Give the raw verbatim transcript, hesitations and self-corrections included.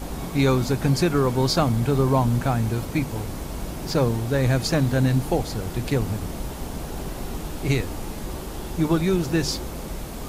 He owes a considerable sum to the wrong kind of people, so they have sent an enforcer to kill him. Here, you will use this